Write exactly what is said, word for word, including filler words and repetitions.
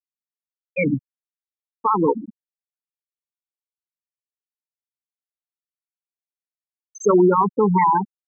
and follow me. So we also have